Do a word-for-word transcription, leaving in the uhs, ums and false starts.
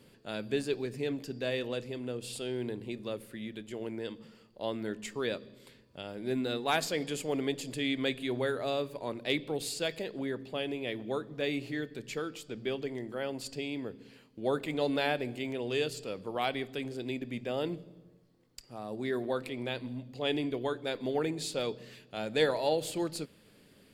uh, visit with him today. Let him know soon, and he'd love for you to join them on their trip. Uh, and then the last thing I just want to mention to you, make you aware of, on April second, we are planning a work day here at the church. The building and grounds team are working on that and getting a list, a variety of things that need to be done. Uh, we are working that, planning to work that morning, so uh, there are all sorts of